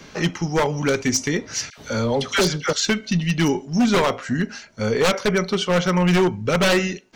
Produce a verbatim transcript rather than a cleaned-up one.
et pouvoir vous la tester. Euh, en tout cas, j'espère que cette petite vidéo vous aura plu. Euh, et à très bientôt sur la chaîne en vidéo. Bye bye.